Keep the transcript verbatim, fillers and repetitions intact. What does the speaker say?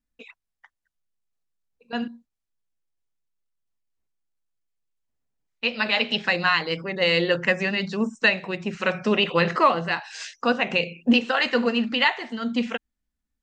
Non- E magari ti fai male, quella è l'occasione giusta in cui ti fratturi qualcosa, cosa che di solito con il Pilates non ti fratturi.